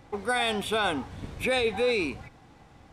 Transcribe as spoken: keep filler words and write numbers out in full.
grandson, J V.